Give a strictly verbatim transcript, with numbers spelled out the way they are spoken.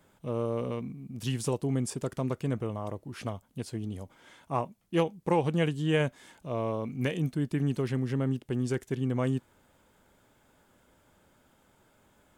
dřív zlatou minci, tak tam taky nebyl nárok už na něco jiného. A jo, pro hodně lidí je neintuitivní to, že můžeme mít peníze, které nemají